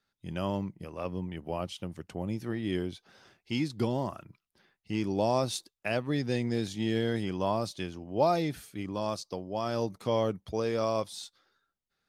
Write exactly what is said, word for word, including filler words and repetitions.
You know him, you love him, you've watched him for twenty-three years. He's gone. He lost everything this year. He lost his wife. He lost the wild card playoffs.